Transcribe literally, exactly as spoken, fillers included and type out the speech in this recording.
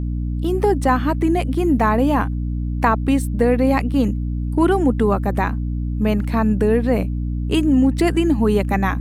ᱤᱧ ᱫᱚ ᱡᱟᱦᱟᱸ ᱛᱤᱱᱟᱹᱜ ᱜᱤᱧ ᱫᱟᱲᱮᱭᱟᱜ ᱛᱟᱹᱯᱤᱥ ᱫᱟᱹᱲ ᱨᱮᱭᱟᱜ ᱜᱤᱧ ᱠᱩᱨᱩᱢᱩᱴᱩ ᱟᱠᱟᱫᱟ, ᱢᱮᱱᱠᱷᱟᱱ ᱫᱟᱹᱲ ᱨᱮ ᱤᱧ ᱢᱩᱪᱟᱹᱫ ᱤᱧ ᱦᱩᱭ ᱟᱠᱟᱱᱟ ᱾